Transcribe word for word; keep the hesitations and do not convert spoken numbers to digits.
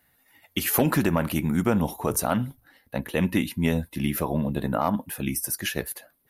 Ich funkelte mein Gegenüber noch kurz an, dann klemmte ich mir die Lieferung unter den Arm und verließ das Geschäft.